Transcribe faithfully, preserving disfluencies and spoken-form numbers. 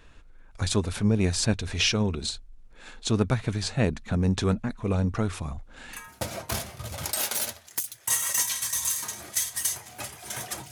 I saw the familiar set of his shoulders, saw the back of his head come into an aquiline profile.